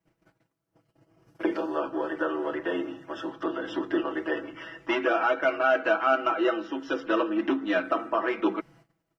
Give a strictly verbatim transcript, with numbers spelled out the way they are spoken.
Tidak akan ada anak yang sukses dalam hidupnya tanpa ridho